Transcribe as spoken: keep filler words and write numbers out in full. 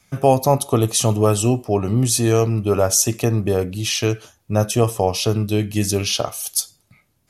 Importante collection d'oiseaux pour le Museum de la Senckenbergische Naturforschende Gesellschaft.